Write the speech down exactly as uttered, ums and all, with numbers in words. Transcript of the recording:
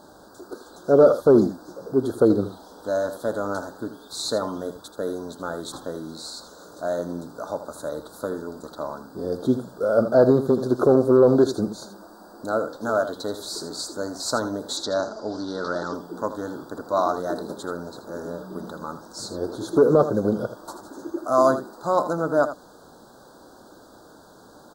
How about feed? What'd you feed them? They're fed on a good sound mix, beans, maize, peas, and hopper fed, food all the time. Yeah. Do you um, add anything to the corn for the long distance? No, no additives. It's the same mixture all the year round. Probably a little bit of barley added during the uh, winter months. Yeah. Do you split them up in the winter? I part them about